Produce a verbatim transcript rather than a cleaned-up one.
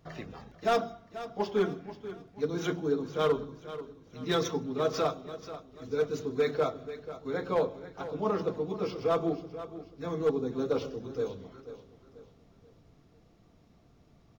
aktivna. Ja poštujem jednu izreku jednog starog indijanskog mudraca iz devetnaestog veka koji je rekao, ako moraš da progutaš žabu, nemoj mnogo da je gledaš, progutaj odmah.